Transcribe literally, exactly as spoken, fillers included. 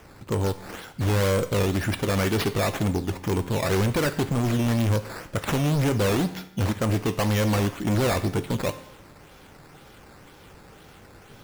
toho, že když už teda najde si práci nebo bych chtěl do toho I O Interactive nebo jinýho, tak co může být, neříkám, že to tam je, mají v inzerátu teď kontra.